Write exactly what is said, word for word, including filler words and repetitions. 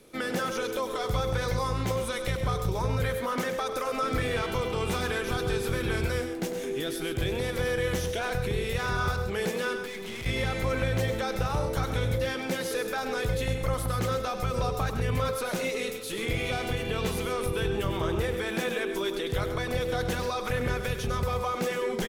Меня же только Вавилон, музыке поклон, рифмами, патронами я буду заряжать извилины. Если ты не веришь, как и я, от меня беги. Я пули не гадал, как и где мне себя найти. Просто надо было подниматься и идти. Я видел звезды днем, они велели плыть. И как бы не хотела время вечного во мне убить.